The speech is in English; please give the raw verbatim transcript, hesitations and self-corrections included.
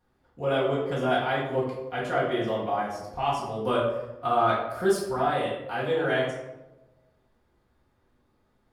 What I would 'cause I I look I try to be as unbiased as possible, but, uh, Kris Bryant, I've interact